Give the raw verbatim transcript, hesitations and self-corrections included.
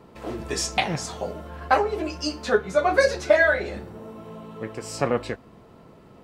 This asshole. I don't even eat turkeys. I'm a vegetarian. Wait, this is hello to